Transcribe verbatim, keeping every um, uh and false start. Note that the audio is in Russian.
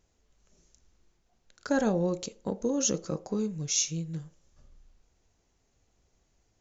караоке о боже какой мужчина